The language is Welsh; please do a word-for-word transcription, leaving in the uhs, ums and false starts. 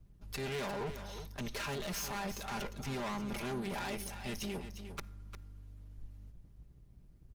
'di reol yn cael effaith ar fioamrywiaeth heddiw.